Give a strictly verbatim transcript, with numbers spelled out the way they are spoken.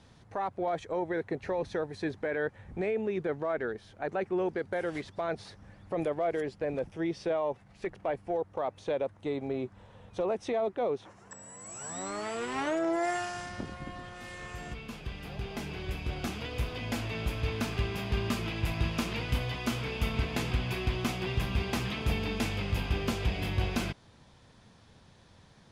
prop wash over the control surfaces better, namely the rudders. I'd like a little bit better response from the rudders than the three cell six by four prop setup gave me. So let's see how it goes.